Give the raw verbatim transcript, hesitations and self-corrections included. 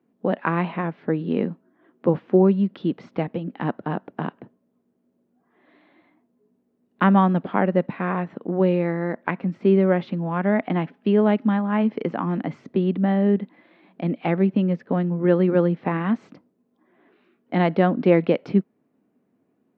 what I have for you before you keep stepping up, up, up. I'm on the part of the path where I can see the rushing water and I feel like my life is on a speed mode and everything is going really, really fast. And I don't dare get too